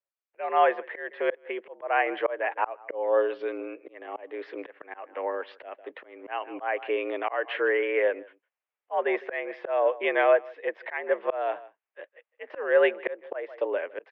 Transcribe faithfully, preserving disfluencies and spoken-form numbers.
don't always appear to people, but I enjoy the outdoors, and, you know, I do some different outdoor stuff between mountain biking and archery and all these things. So, you know, it's it's kind of a, it's a really good place to live. It's